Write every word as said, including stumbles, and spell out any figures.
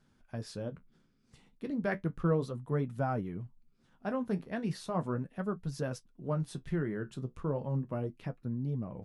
I said. Getting back to pearls of great value, I don't think any sovereign ever possessed one superior to the pearl owned by Captain Nemo.